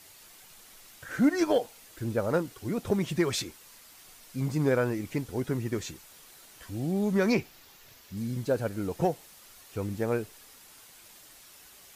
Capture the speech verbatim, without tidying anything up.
그리고 등장하는 도요토미 히데요시, 임진왜란을 일으킨 도요토미 히데요시 두 명이 이인자 자리를 놓고 경쟁을